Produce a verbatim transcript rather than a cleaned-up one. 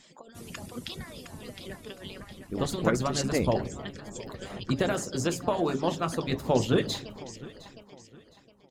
Ekonomika. ¿Por qué nadie habla de los problemas? To są tak zwane zespoły. I teraz zespoły można sobie tworzyć